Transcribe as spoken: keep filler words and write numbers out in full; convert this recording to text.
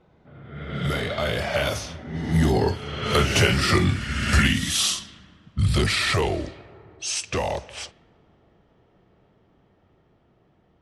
May I have your attention, please? The show starts